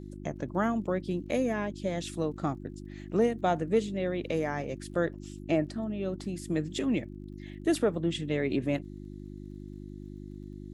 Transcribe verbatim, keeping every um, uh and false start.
at the groundbreaking A I Cash Flow Conference, led by the visionary A I expert Antonio T. Smith Junior This revolutionary event